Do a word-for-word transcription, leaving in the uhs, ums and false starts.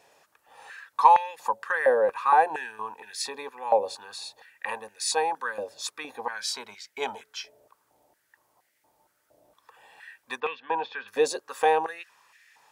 Call for prayer at high noon in a city of lawlessness, and in the same breath speak of our city's image. Did those ministers visit the family?